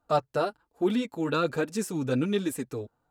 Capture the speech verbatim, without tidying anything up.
ಅತ್ತ ಹುಲಿ ಕೂಡ ಘರ್ಜಿಸುವುದನ್ನು ನಿಲ್ಲಿಸಿತು.